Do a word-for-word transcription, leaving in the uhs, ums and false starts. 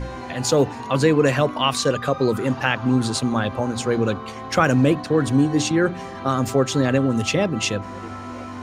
And so I was able to help offset a couple of impact moves that some of my opponents were able to try to make towards me this year. Uh, unfortunately, I didn't win the championship.